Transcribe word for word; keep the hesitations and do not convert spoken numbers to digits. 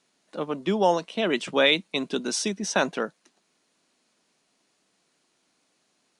of a dual carriageway into the city centre.